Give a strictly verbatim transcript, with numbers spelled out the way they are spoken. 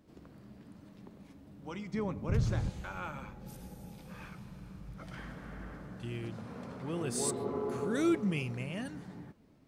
What are you doing? What is that? Ah. Dude, Willis screwed me, man.